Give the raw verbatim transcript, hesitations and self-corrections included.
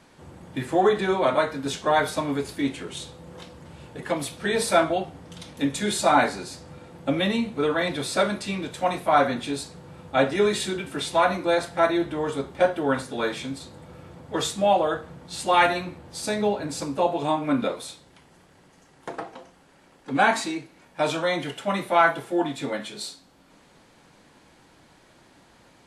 Before we do, I'd like to describe some of its features. It comes pre-assembled in two sizes. A mini with a range of seventeen to twenty-five inches, ideally suited for sliding glass patio doors with pet door installations, or smaller, sliding, single and some double hung windows. The Maxi has a range of twenty-five to forty-two inches.